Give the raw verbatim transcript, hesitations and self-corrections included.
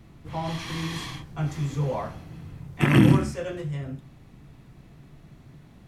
palm trees unto Zoar. And the Lord said unto him,